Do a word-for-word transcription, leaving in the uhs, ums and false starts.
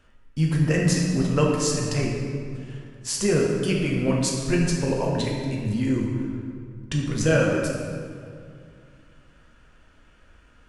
You condense it with locus and tape, still keeping one's principal object in view to preserve it.